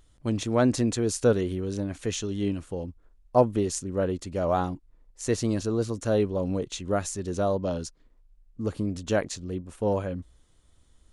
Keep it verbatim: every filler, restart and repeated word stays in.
When she went into his study, he was in official uniform, obviously ready to go out, sitting at a little table on which he rested his elbows, looking dejectedly before him.